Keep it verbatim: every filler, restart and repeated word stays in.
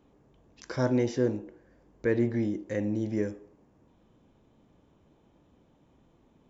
Carnation Pedigree and Nivea